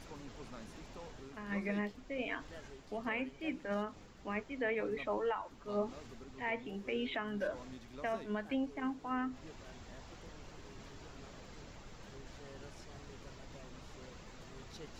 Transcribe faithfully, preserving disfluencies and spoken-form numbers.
啊，原来是这样。我还记得，我还记得有一首老歌，它还挺悲伤的，叫什么《丁香花》。